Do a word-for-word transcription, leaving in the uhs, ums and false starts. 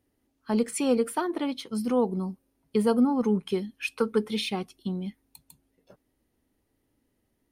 Алексей Александрович вздрогнул и загнул руки, чтоб потрещать ими.